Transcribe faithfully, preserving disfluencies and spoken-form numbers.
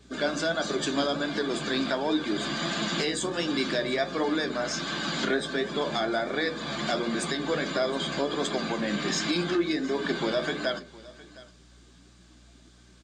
Alcanzan aproximadamente los treinta voltios. Eso me indicaría problemas respecto a la red a donde estén conectados otros componentes, incluyendo que pueda afectar